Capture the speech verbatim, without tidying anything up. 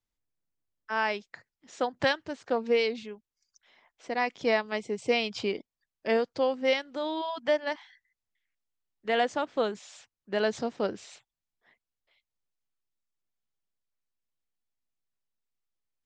Ai, são tantas que eu vejo. Será que é a mais recente? Eu tô vendo The, La- The Last of Us. The Last of Us.